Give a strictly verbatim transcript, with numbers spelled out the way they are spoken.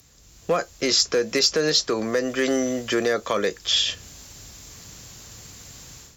What is the distance to Mandarin Junior College?